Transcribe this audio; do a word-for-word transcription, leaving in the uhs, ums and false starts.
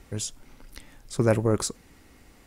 So that works